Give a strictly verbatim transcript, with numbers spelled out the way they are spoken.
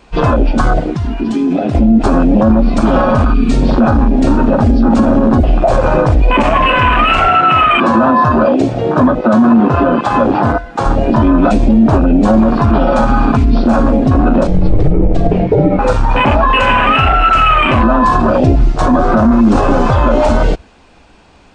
To be likened to an enormous claw, slapping in the depths of knowledge. The blast wave from a thermonuclear explosion is being likened to an enormous claw, slapping in the depths. The blast wave from a thermonuclear explosion